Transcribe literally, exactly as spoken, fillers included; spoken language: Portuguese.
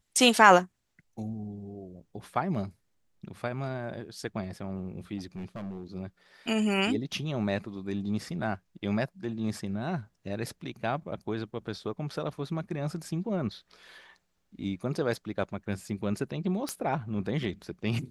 Sim, fala. O, o Feynman, o Feynman, você conhece, é um, um físico muito famoso, né? E Uhum. ele tinha um método dele de ensinar. E o método dele de ensinar era explicar a coisa para a pessoa como se ela fosse uma criança de cinco anos. E quando você vai explicar para uma criança de cinco anos, você tem que mostrar, não tem jeito. Você tem,